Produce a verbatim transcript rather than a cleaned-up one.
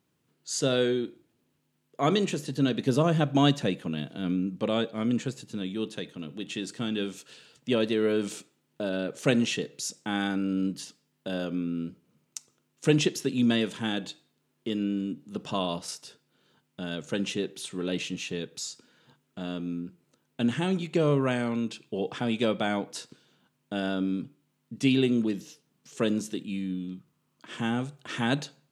So I'm interested to know, because I have my take on it, um, but I, I'm interested to know your take on it, which is kind of the idea of uh, friendships and um, friendships that you may have had in the past, uh, friendships, relationships, um, and how you go around or how you go about um, dealing with friends that you have had